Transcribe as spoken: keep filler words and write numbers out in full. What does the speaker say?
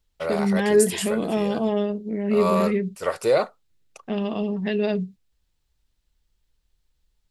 في حاجات الملح و... الاستشفاء اللي اه فيها. اه رهيب اه، رهيب. رحتيها؟ اه اه حلو أوي.